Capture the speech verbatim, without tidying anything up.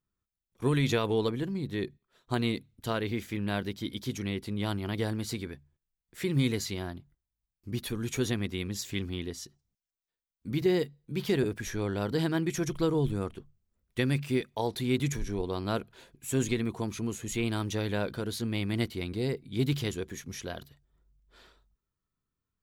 Rol icabı olabilir miydi? Hani tarihi filmlerdeki iki Cüneyt'in yan yana gelmesi gibi. Film hilesi yani. Bir türlü çözemediğimiz film hilesi. Bir de bir kere öpüşüyorlardı, hemen bir çocukları oluyordu. Demek ki altı yedi çocuğu olanlar, söz gelimi komşumuz Hüseyin amcayla karısı Meymenet yenge yedi kez öpüşmüşlerdi.